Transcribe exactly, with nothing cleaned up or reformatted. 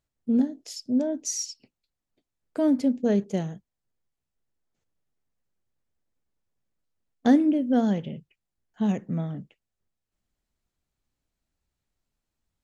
Let's let's contemplate that. Undivided heart mind.